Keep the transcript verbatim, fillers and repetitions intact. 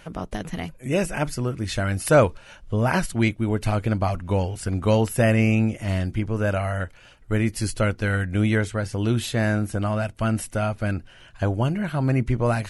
about that today. Yes, absolutely, Sharon. So last week we were talking about goals and goal setting and people that are ready to start their New Year's resolutions and all that fun stuff. And I wonder how many people actually